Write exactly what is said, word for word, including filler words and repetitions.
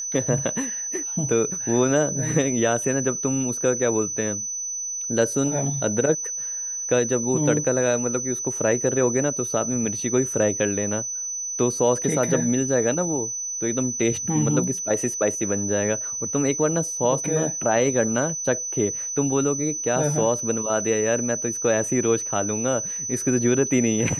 तो वो ना, राइट। यहाँ से ना जब तुम उसका क्या बोलते हैं, लहसुन हाँ। अदरक का जब वो हम्म। तड़का लगा, मतलब कि उसको फ्राई कर रहे होगे ना, तो साथ में मिर्ची को भी फ्राई कर लेना। तो सॉस के साथ ठीक जब है। मिल जाएगा ना वो, तो एकदम टेस्ट, हम्म मतलब कि हम्म। स्पाइसी स्पाइसी बन जाएगा। और तुम एक बार ना सॉस ओके। ना ट्राई करना, चखे, तुम बोलोगे कि क्या हाँ हाँ। सॉस बनवा दिया यार, मैं तो इसको ऐसे ही रोज खा लूंगा, इसकी तो जरूरत ही नहीं